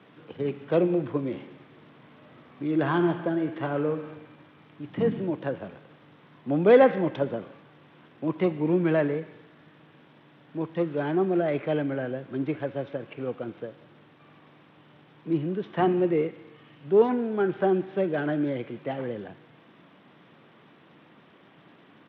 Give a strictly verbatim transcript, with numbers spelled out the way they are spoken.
हे कर्मभूमी आहे. मी लहान असताना इथं आलो, इथेच मोठा झाला, मुंबईलाच मोठा झाला. मोठे गुरु मिळाले, मोठं गाणं मला ऐकायला मिळालं, मंजी खासासारखी लोकांचं. मी हिंदुस्थानमध्ये दोन माणसांचं गाणं मी ऐकलं त्यावेळेला.